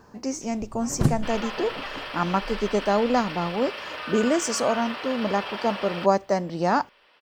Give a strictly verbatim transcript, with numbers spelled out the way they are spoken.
hadis yang dikongsikan tadi tu, ha, maka kita tahulah bahawa bila seseorang tu melakukan perbuatan riak,